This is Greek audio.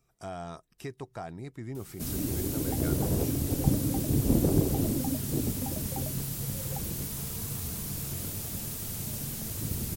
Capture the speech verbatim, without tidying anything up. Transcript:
Α, και το κάνει επειδή είναι ο Φίντσερ και δεν είναι Αμερικάνος.